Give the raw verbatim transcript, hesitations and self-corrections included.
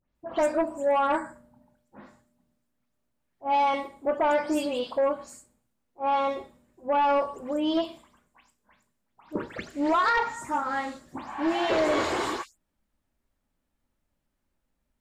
circle four, and with our two equals, and well, we last time we used